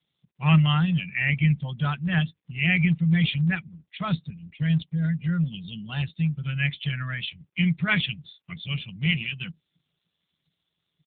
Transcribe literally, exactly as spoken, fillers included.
Online at ag info dot net, the Ag Information Network, trusted and transparent journalism lasting for the next generation. Impressions. On social media, they're